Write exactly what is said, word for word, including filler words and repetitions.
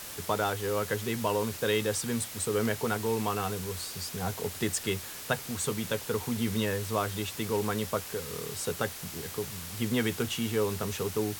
vypadá, že jo, a každý balon, který jde svým způsobem jako na golmana nebo nějak opticky, tak působí tak trochu divně, zvlášť když ty golmani pak se tak jako divně vytočí, že on tam šel tou